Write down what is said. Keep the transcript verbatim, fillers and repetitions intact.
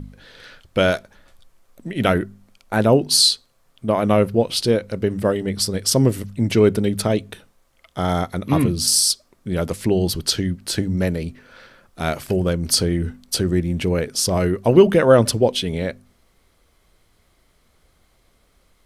But, you know, adults that I know have watched it have been very mixed on it. Some have enjoyed the new take, uh, and mm. others, you know, the flaws were too too many uh, for them to to really enjoy it. So I will get around to watching it.